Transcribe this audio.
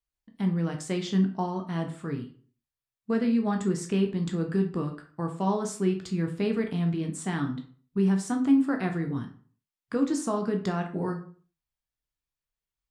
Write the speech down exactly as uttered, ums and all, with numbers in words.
and relaxation, all ad-free. Whether you want to escape into a good book or fall asleep to your favorite ambient sound, we have something for everyone. Go to solgood dot org